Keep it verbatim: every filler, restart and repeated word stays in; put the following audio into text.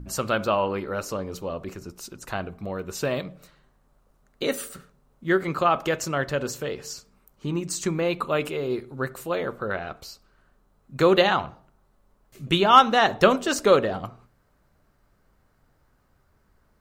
sometimes All Elite Wrestling as well, because it's it's kind of more of the same. If Jurgen Klopp gets in Arteta's face, he needs to make like a Ric Flair, perhaps. Go down. Beyond that, don't just go down.